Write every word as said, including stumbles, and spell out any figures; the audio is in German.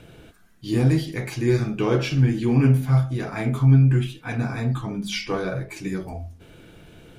Jährlich erklären Deutsche millionenfach ihr Einkommen durch eine Einkommenssteuererklärung.